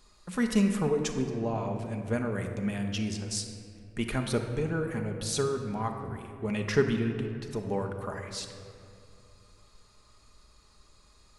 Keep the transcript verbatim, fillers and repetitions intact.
Everything for which we love and venerate the man Jesus becomes a bitter and absurd mockery when attributed to the Lord Christ.